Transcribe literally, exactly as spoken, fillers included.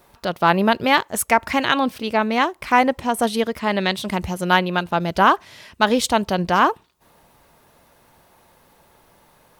Dort war niemand mehr. Es gab keinen anderen Flieger mehr. Keine Passagiere, keine Menschen, kein Personal. Niemand war mehr da. Marie stand dann da.